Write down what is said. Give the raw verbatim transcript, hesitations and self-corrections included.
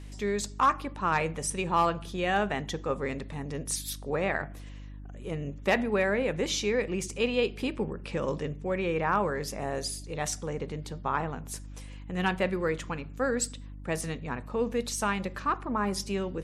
occupied the city hall in Kiev and took over Independence Square. In February of this year, at least eighty-eight people were killed in forty-eight hours as it escalated into violence. And then on February twenty-first, President Yanukovych signed a compromise deal with